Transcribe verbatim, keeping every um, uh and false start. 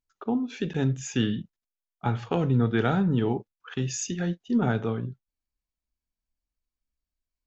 konfidencii al fraŭlino Delanjo pri siaj timadoj.